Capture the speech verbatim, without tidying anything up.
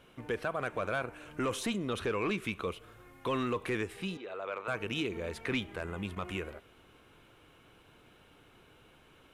Empezaban a cuadrar los signos jeroglíficos con lo que decía la verdad griega escrita en la misma piedra.